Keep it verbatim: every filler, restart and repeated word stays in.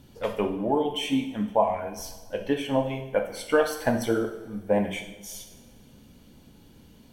of the world sheet implies, additionally, that the stress tensor vanishes.